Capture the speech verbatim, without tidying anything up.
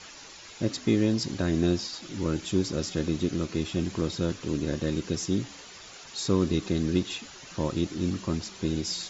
Experienced diners will choose a strategic location closer to their delicacy so they can reach for it in conspace.